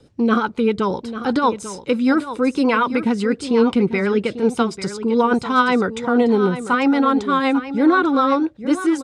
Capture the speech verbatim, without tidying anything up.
not the adult. Not Adults, the adult. if you're Adults. freaking out you're because freaking your teen can barely get themselves to school on time or turn in an assignment on time, you're not alone. This is